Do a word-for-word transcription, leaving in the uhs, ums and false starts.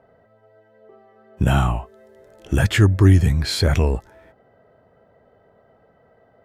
Now, let your breathing settle